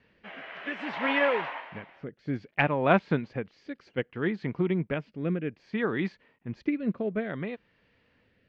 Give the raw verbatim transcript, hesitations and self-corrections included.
This is for you. Netflix's Adolescence had six victories, including Best Limited Series, and Stephen Colbert may have